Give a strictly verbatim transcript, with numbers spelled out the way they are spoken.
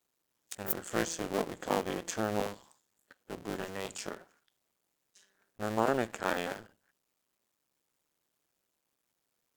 And it refers to what we call the eternal, the Buddha nature. Nirmanakaya